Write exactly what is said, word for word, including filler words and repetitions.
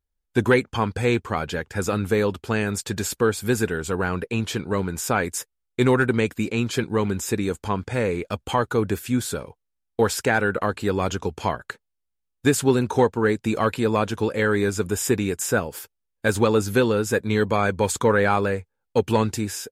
The Great Pompeii Project has unveiled plans to disperse visitors around ancient Roman sites in order to make the ancient Roman city of Pompeii a Parco Diffuso, or scattered archaeological park. This will incorporate the archaeological areas of the city itself, as well as villas at nearby Boscoreale, Oplontis,